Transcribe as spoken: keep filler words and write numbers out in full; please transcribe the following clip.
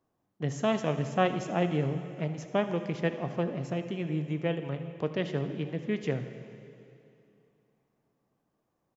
The size of the site is ideal, and its prime location offers exciting redevelopment potential in the future.